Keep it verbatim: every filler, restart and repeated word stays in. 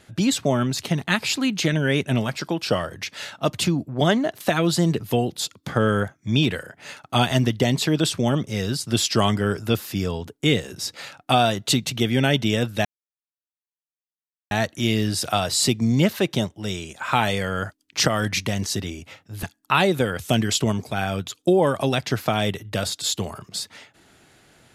bee swarms can actually generate an electrical charge up to one thousand volts per meter. Uh, and the denser the swarm is, the stronger the field is. Uh, to, to give you an idea, that that is uh, significantly higher charge density than either thunderstorm clouds or electrified dust storms.